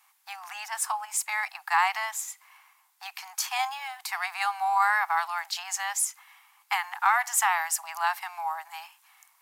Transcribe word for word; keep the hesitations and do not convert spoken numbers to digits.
You lead us, Holy Spirit. You guide us. You continue to reveal more of our Lord Jesus. And our desire is we love him more, and they